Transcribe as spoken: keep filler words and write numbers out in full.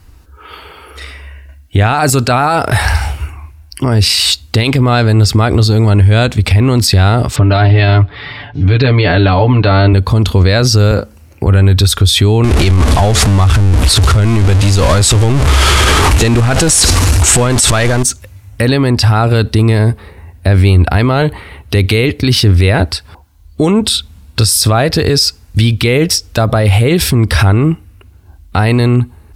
Ja, also da, ich denke mal, wenn das Magnus irgendwann hört, wir kennen uns ja, von daher wird er mir erlauben, da eine Kontroverse oder eine Diskussion eben aufmachen zu können über diese Äußerung. Denn du hattest vorhin zwei ganz elementare Dinge erwähnt. Einmal der geldliche Wert und das zweite ist, wie Geld dabei helfen kann, einen